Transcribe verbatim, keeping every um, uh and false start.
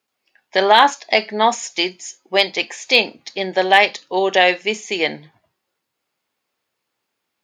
The last agnostids went extinct in the late Ordovician.